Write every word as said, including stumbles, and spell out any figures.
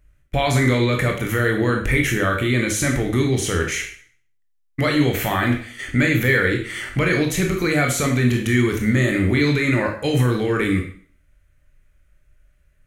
Pause and go look up the very word patriarchy in a simple Google search. What you will find may vary, but it will typically have something to do with men wielding or overlording